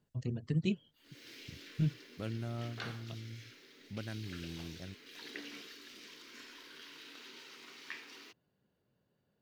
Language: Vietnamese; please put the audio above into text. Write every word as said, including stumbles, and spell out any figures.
thì mình tính tiếp. Ừm. Bên, ơ, bên bên anh thì anh